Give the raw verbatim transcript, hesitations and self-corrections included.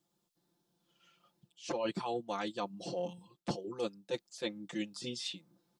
在購買任何討論的證券之前